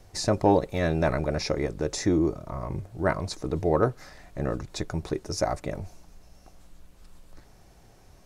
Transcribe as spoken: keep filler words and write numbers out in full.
simple, and then I'm gonna show you the two um, rounds for the border in order to complete this afghan.